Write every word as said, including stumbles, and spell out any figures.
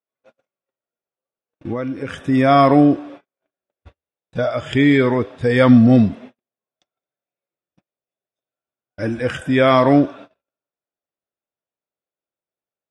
والاختيار تأخير التيمم. الاختيار